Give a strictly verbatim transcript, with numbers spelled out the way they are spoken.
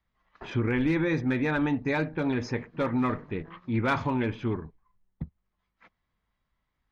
Su relieve es medianamente alto en el sector norte y bajo en el sur.